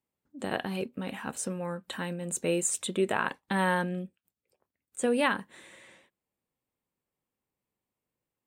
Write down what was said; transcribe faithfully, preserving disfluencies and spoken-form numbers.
that I might have some more time and space to do that. Um, so yeah.